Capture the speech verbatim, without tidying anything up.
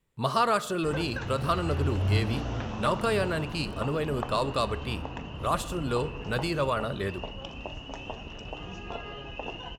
మహారాష్ట్రలోని ప్రధాన నదులు ఏవీ నౌకాయానానికి అనువైనవి కావు కాబట్టి రాష్ట్రంలో నదీ రవాణా లేదు.